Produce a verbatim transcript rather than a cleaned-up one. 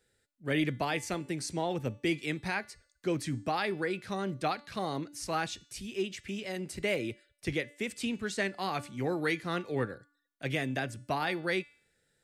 Ready to buy something small with a big impact? Go to buyraycon.com slash THPN today to get fifteen percent off your Raycon order. Again, that's buy Ray.